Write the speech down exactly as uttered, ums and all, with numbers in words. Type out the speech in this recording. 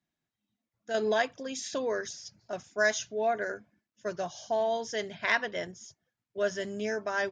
The likely source of fresh water for the hall's inhabitants was a nearby